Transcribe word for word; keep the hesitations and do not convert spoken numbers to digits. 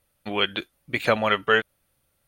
would become one of British